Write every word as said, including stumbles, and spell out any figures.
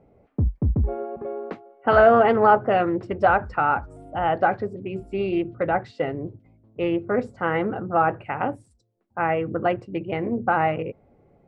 Hello and welcome to Doc Talks, uh, Doctors of B C production, a first-time vodcast. I would like to begin by